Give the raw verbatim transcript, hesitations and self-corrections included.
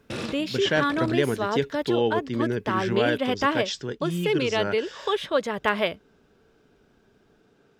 देशी Большая खानों में проблема для स्वाद тех, का जो кто вот अद्भुत именно तालमेल переживает там за रहता है, कачество и उससे मेरा игр, за दिल खुश हो जाता है।